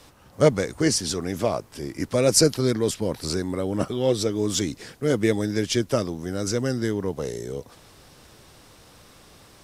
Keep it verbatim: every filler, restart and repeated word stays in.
Vabbè, questi sono i fatti. Il palazzetto dello sport sembra una cosa così. Noi abbiamo intercettato un finanziamento europeo